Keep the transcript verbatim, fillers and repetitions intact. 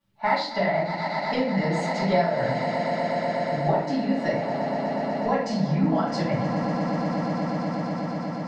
Hashtag in this together. What do you think? What do you want to make?